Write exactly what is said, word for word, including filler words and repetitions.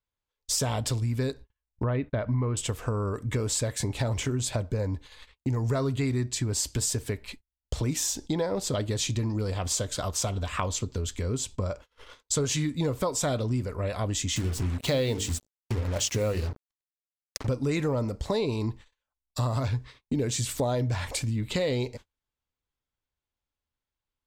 sad to leave it, right? That most of her ghost sex encounters had been, you know, relegated to a specific place, you know? So I guess she didn't really have sex outside of the house with those ghosts. But so she, you know, felt sad to leave it, right? Obviously she lives in the U K and she's, you know, in Australia. But later on the plane, uh, you know, she's flying back to the U K.